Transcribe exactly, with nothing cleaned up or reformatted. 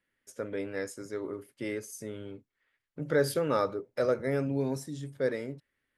também nessas eu, eu fiquei assim impressionado. Ela ganha nuances diferentes,